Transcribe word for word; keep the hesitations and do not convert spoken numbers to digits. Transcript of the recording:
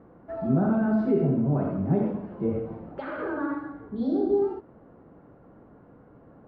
今がなし得たものはいないって。ガンマは人間。